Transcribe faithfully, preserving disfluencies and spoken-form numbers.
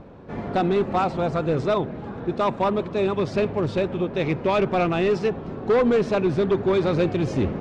Também façam essa adesão, de tal forma que tenhamos cem por cento do território paranaense comercializando coisas entre si.